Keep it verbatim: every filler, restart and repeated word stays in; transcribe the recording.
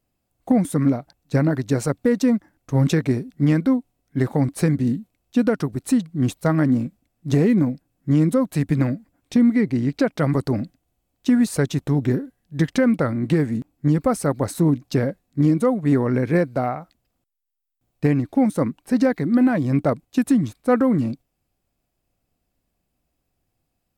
공섬라 자나게 자사 베징 존체게 년도 리콘 쳔비 지다 쪽비치 니상아니 제이노 년조 티피노 팀게게 익자 잠바통 지위사치 두게 딕템당 게비 니파사바 수제 년조 위올레 레다 데니 공섬 세자게 메나 연답 지진이 짜롱니